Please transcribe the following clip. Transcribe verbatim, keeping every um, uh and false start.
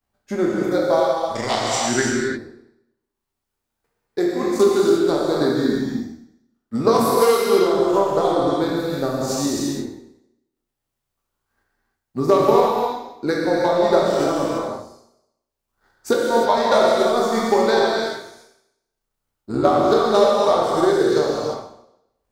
tu ne devrais pas rassurer. Écoute ce que je suis en train de dire. Lorsque nous rentrons dans le domaine financier, nous avons les compagnies d'assurance. Cette compagnie d'assurance qui collecte l'argent là pour assurer les gens.